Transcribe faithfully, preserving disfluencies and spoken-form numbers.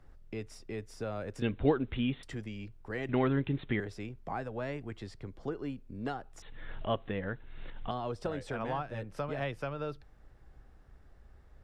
It's it's uh, it's an important piece to the Grand Northern Conspiracy, by the way, which is completely nuts up there. Uh, I was telling right, Sir and Matt a lot, that and some, yeah. hey, some of those